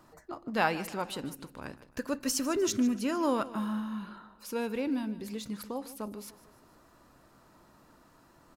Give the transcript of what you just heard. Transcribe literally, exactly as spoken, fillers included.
Ну, да, если вообще наступает. Так вот, по сегодняшнему делу а, в свое время, без лишних слов,